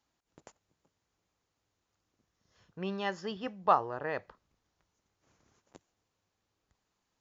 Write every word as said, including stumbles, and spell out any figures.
меня заебал рэп